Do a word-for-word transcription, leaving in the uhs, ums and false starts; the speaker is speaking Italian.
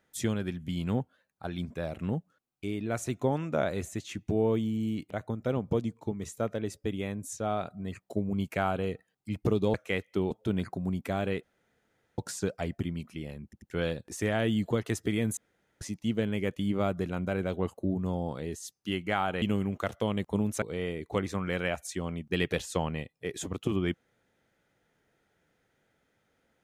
del vino all'interno. E la seconda è se ci puoi raccontare un po' di com'è stata l'esperienza nel comunicare il prodotto, nel comunicare Box ai primi clienti, cioè se hai qualche esperienza positiva e negativa dell'andare da qualcuno e spiegare vino in un cartone con un sacco e quali sono le reazioni delle persone e soprattutto dei